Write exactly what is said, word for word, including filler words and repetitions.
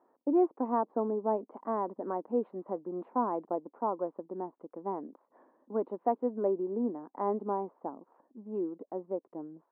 It is perhaps only right to add that my patience had been tried by the progress of domestic events, which affected Lady Lena and myself, viewed as victims.